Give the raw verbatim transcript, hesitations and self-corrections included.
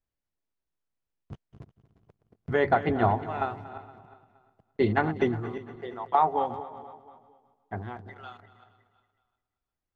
Về các cái nhóm mà kỹ năng định hướng thì nó bao gồm chẳng hạn như là